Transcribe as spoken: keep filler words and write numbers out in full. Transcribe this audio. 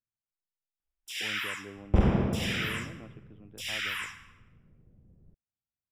O enviarle un, un D M, no sé qué es un D M. Ah, ya, ya.